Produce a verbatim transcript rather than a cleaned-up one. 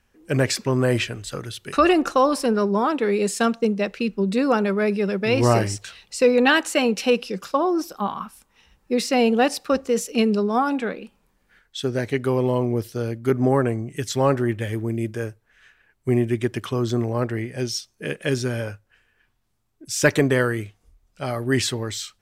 an explanation, so to speak. Putting clothes in the laundry is something that people do on a regular basis. Right. So you're not saying take your clothes off. You're saying, let's put this in the laundry. So that could go along with uh, good morning. It's laundry day. We need to we need to get the clothes in the laundry as as a secondary uh, resource.